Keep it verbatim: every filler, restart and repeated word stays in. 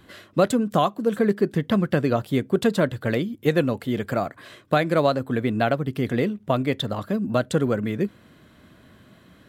மற்றும் தாக்குதல்களுக்கு திட்டமிட்டது ஆகிய குற்றச்சாட்டுகளை எதிர்நோக்கியிருக்கிறார். பயங்கரவாத குழுவின் நடவடிக்கைகளில் பங்கேற்றதாக மற்றொருவர் மீது